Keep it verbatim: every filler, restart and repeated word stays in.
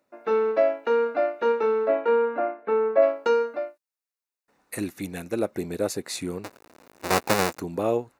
El final de la primera sección va con el tumbado